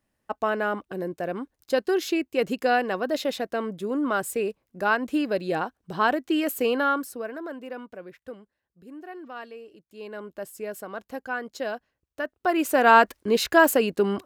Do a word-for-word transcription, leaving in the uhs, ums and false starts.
विलापानाम् अनन्तरं, चतुर्शीत्यधिक नवदशशतं जून् मासे गान्धी वर्या भारतीयसेनां स्वर्णमन्दिरं प्रविष्टुं, भिन्द्रन्वाले इत्येनं तस्य समर्थकान् च तत्परिसरात् निष्कासयितुम्